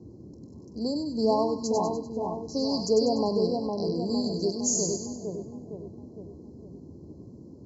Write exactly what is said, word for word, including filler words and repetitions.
Lin Biao Chuan, K. Jayamani, and Lee Jin Sing.